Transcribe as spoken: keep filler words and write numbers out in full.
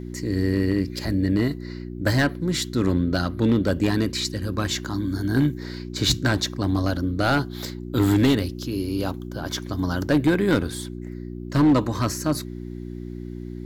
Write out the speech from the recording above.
kendini dayatmış durumda. Bunu da Diyanet İşleri Başkanlığı'nın çeşitli açıklamalarında övünerek yaptığı açıklamalarda görüyoruz. Tam da bu hassas